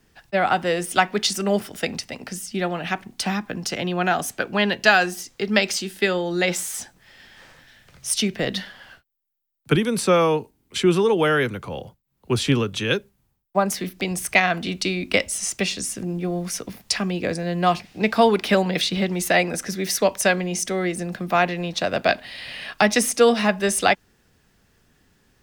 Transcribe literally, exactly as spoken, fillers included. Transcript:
There are others, like, which is an awful thing to think because you don't want it happen to happen to anyone else. But when it does, it makes you feel less stupid. But even so, she was a little wary of Nicole. Was she legit? Once we've been scammed, you do get suspicious and your sort of tummy goes in a knot. Nicole would kill me if she heard me saying this because we've swapped so many stories and confided in each other. But I just still have this, like,